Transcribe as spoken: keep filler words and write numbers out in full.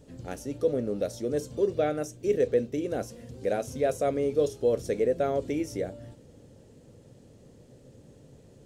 así como inundaciones urbanas y repentinas. Gracias amigos por seguir esta noticia.